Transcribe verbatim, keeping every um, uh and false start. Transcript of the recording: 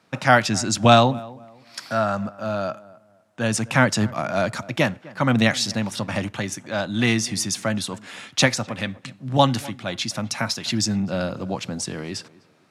characters as well. Um, uh, there's a character, uh, again, I can't remember the actress's name off the top of my head, who plays uh, Liz, who's his friend, who sort of checks up on him. Wonderfully played. She's fantastic. She was in uh, the Watchmen series.